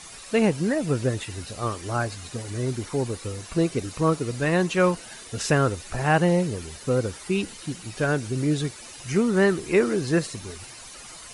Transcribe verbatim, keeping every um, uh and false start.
They had never ventured into Aunt Liza's domain before, but the plinkety-plunk of the banjo, the sound of padding, and the thud of feet keeping time to the music drew them irresistibly.